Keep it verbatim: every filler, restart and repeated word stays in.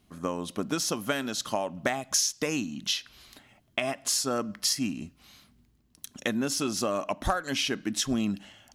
of those, but this event is called Backstage at Sub T. And this is a, a partnership between